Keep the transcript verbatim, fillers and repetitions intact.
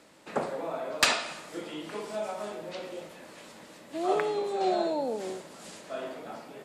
알거나 알거나 여기 이쪽 사람 한번 생각해. 오. 나 이쪽 낫게.